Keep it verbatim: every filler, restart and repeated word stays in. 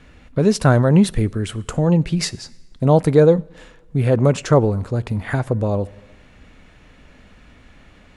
By this time, our newspapers were torn in pieces, and altogether, we had much trouble in collecting half a bottle.